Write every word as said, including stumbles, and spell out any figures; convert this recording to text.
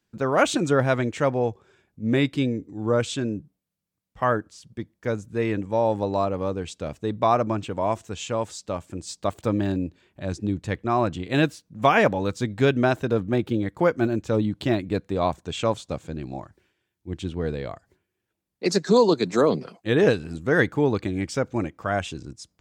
The Russians are having trouble making Russian parts because they involve a lot of other stuff. They bought a bunch of off-the-shelf stuff and stuffed them in as new technology. And it's viable. It's a good method of making equipment until you can't get the off-the-shelf stuff anymore, which is where they are. It's a cool-looking drone, though. It is. It's very cool-looking, except when it crashes. It's